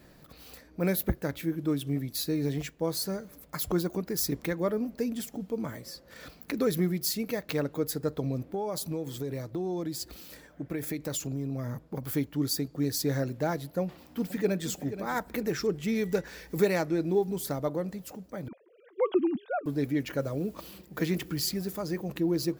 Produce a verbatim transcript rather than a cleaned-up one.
Mas na expectativa que dois mil e vinte e seis a gente possa as coisas acontecer, porque agora não tem desculpa mais. Porque dois mil e vinte e cinco é aquela quando você está tomando posse, novos vereadores, o prefeito está assumindo uma, uma prefeitura sem conhecer a realidade, então tudo fica na desculpa. Ah, porque deixou dívida, o vereador é novo, não sabe. Agora não tem desculpa mais não. O dever de cada um, o que a gente precisa é fazer com que o executivo